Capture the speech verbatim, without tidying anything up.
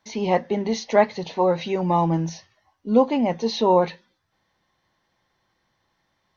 He had been distracted for a few moments, looking at the sword.